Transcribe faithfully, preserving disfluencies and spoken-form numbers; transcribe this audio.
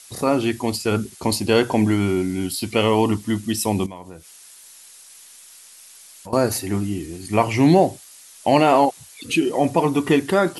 Pour ça, j'ai considéré, considéré comme le, le super-héros le plus puissant de Marvel. Ouais, c'est logique, largement. On a, on, tu- on parle de quelqu'un